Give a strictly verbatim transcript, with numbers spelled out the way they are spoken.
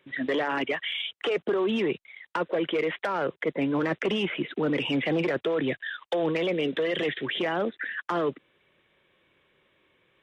de la Haya, que prohíbe a cualquier Estado que tenga una crisis o emergencia migratoria o un elemento de refugiados adoptar